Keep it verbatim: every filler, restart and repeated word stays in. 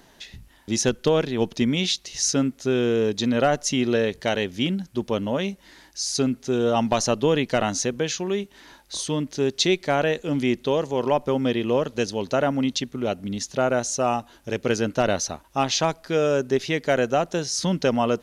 Visători optimiști sunt generațiile care vin după noi, sunt ambasadorii Caransebeșului, sunt cei care în viitor vor lua pe umerii lor dezvoltarea municipiului, administrarea sa, reprezentarea sa. Așa că de fiecare dată suntem alături